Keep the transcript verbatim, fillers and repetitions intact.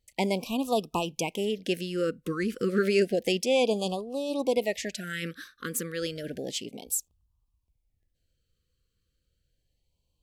and then kind of like by decade, give you a brief overview of what they did, and then a little bit of extra time on some really notable achievements.